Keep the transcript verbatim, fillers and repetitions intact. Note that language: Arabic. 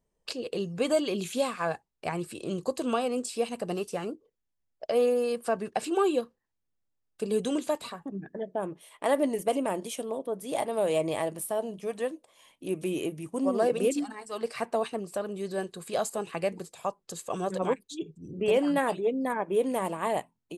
البدل اللي فيها ع- يعني في من كتر الميه اللي انت فيها، احنا كبنات يعني، إيه، فبيبقى في ميه في الهدوم الفاتحه. انا فاهمه. انا بالنسبه لي ما عنديش النقطه دي. انا ما يعني انا بستخدم ديودرنت بي والله يا بيكون بنتي بيمنع. انا عايزه اقول لك، حتى واحنا بنستخدم ديودرنت وفي اصلا حاجات بتتحط في مناطق ما معينه عشان بصي، تمنع بيمنع الحاجات. بيمنع بيمنع العرق.